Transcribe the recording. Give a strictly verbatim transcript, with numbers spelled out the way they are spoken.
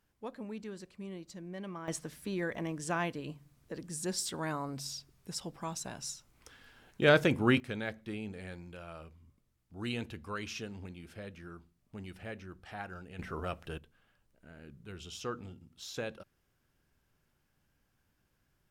What can we do as a community to minimize the fear and anxiety that exists around this whole process? Yeah, I think reconnecting and uh, reintegration when you've had your when you've had your pattern interrupted, uh, there's a certain set of